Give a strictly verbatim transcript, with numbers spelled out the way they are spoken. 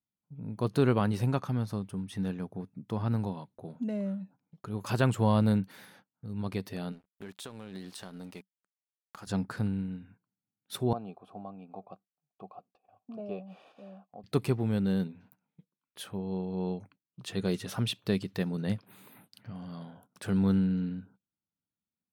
것들을 많이 생각하면서 좀 지내려고 또 하는 것 같고 네. 그리고 가장 좋아하는 음악에 대한 열정을 잃지 않는 게 가장 큰 소원이고 소망인 것 같, 또 같아요. 그게 네. 네. 어떻게 보면은 저 제가 이제 삼십 대이기 때문에 어, 젊은